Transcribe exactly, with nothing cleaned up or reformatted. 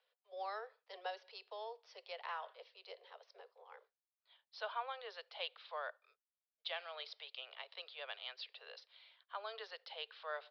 more than most people to get out if you didn't have a smoke alarm. So how long does it take for, generally speaking, I think you have an answer to this, how long does it take for a